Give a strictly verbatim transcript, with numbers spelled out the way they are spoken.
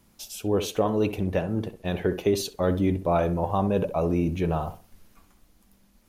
were strongly condemned and her case argued by Mohammad Ali Jinnah.